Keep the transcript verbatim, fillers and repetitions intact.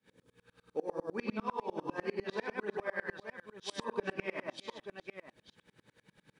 Or we know that it is everywhere, it's everywhere spoken against, spoken against.